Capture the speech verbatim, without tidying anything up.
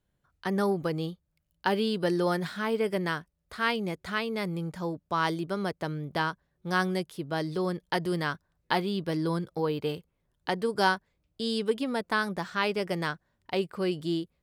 ꯑꯅꯧꯕꯅꯤ, ꯑꯔꯤꯕ ꯂꯣꯟ ꯍꯥꯏꯔꯒꯅ ꯊꯥꯏꯅ ꯊꯥꯏꯅ ꯅꯤꯡꯊꯧ ꯄꯥꯜꯂꯤꯕ ꯃꯇꯝꯗ ꯉꯥꯡꯅꯈꯤꯕ ꯂꯣꯟ ꯑꯗꯨꯅ ꯑꯔꯤꯕ ꯂꯣꯟ ꯑꯣꯏꯔꯦ, ꯑꯗꯨꯒ ꯏꯕꯒꯤ ꯃꯇꯥꯡꯗ ꯍꯥꯏꯔꯒꯅ ꯑꯩꯈꯣꯏꯒꯤ